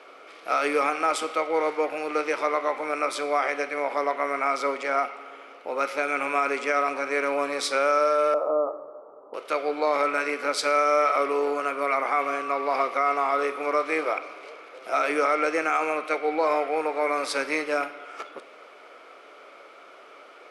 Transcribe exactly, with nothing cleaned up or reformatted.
يا أيها الناس اتقوا ربكم الذي خلقكم من نفس واحدة وخلق منها زوجها وبث منهما رجالا كثيرا ونساء واتقوا الله الذي تساءلون به والأرحام إن الله كان عليكم رقيبا يا أيها الذين آمنوا اتقوا الله وقولوا قولا سديدا